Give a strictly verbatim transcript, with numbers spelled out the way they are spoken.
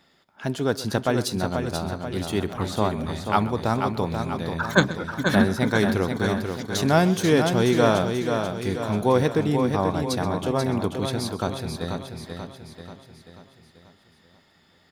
한 주가 진짜 빨리 지나간다. 일주일이 벌써 왔네. 아무것도 한 것도 없는데 라는 생각이 들었고요. 지난주에 저희가 그 광고해드린 바와 같이 아마 쪼방님도 보셨을 것 같은데